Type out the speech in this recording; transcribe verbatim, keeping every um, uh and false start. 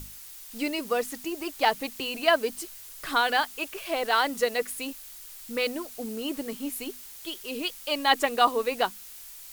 University ਦੇ cafeteria ਵਿੱਚ ਖਾਣਾ ਇੱਕ ਹੈਰਾਨਜਨਕ ਸੀ। ਮੈਨੂੰ ਉਮੀਦ ਨਹੀਂ ਸੀ ਕੀ ਇਹ ਇੰਨਾ ਚੰਗਾ ਹੋਵੇਗਾ।